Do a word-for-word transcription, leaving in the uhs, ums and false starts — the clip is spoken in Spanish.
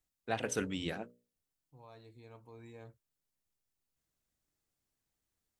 las resolvía. Guay, es que yo no podía.